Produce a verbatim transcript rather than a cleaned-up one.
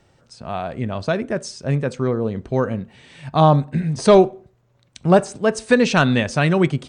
Uh, you know, so I think that's I think that's really really important. Um, so let's let's finish on this. I know we could